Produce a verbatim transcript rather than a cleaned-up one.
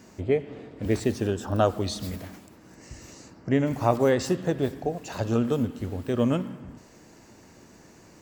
에게 메시지를 전하고 있습니다. 우리는 과거에 실패도 했고 좌절도 느끼고 때로는